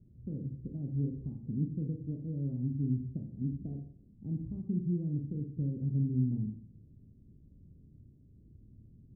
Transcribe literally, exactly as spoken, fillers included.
first as we're talking, so this will air on June second, but I'm talking to you on the first day of a new month.